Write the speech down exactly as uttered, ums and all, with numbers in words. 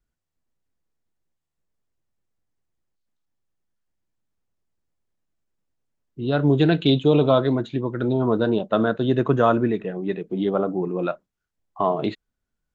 यार मुझे ना केंचुआ लगा के मछली पकड़ने में मजा नहीं आता। मैं तो ये देखो जाल भी लेके आया हूँ, ये देखो ये वाला गोल वाला। हाँ।